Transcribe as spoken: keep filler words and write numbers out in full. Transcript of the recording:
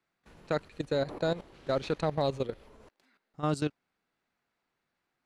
Taktik zaten yarışa tam hazır. Hazır.